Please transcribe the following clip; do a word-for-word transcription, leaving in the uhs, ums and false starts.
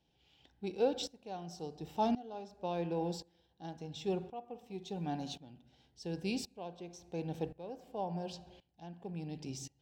We urge the Council to finalise bylaws and ensure proper future management, so these projects benefit both farmers and communities.